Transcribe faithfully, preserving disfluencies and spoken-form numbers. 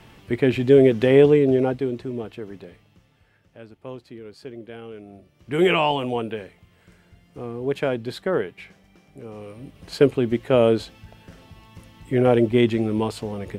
because you're doing it daily and you're not doing too much every day, as opposed to, you know, sitting down and doing it all in one day, uh, which I discourage, uh, simply because you're not engaging the muscle on a